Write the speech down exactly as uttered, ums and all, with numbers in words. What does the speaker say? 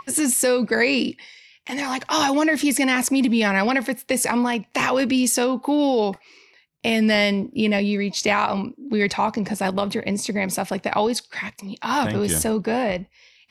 this is so great. And they're like, oh, I wonder if he's going to ask me to be on. I wonder if it's this. I'm like, that would be so cool. And then, you know, you reached out and we were talking because I loved your Instagram stuff. Like that always cracked me up. Thank it was you. so good.